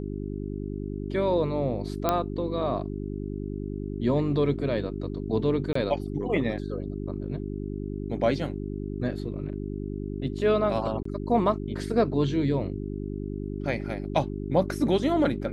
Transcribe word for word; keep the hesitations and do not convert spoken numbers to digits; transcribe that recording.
今日のスタートがよんドルくらいだったと、ごドルくらいだったと、すごいね。はちドルになったんだよね。もう倍じゃん。ね、そうだね。一応なんか、過去マックスがごじゅうよん。はいはい。あ、マックスごじゅうよんまでいったんだ。